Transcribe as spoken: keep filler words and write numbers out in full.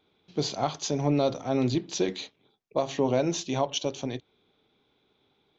Bis achtzehnhunderteinundsiebzig war Florenz die Hauptstadt von Italien.